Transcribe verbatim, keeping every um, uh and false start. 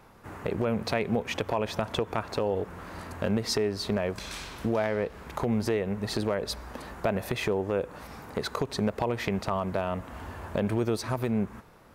It won't take much to polish that up at all, and this is, you know, where it comes in, this is where it's beneficial, that it's cutting the polishing time down. And with us having